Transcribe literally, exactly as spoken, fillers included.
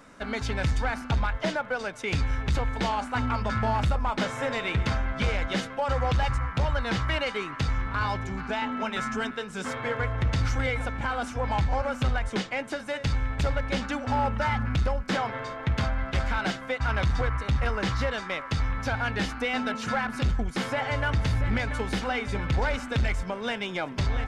Mention the stress of my inability to floss like I'm the boss of my vicinity. Yeah, you sport a Rolex, roll an infinity. I'll do that when it strengthens the spirit, creates a palace where my aura selects who enters it. Till it can do all that, don't tell me it kind of fit, unequipped and illegitimate to understand the traps and who's setting them. Mental slaves embrace the next millennium.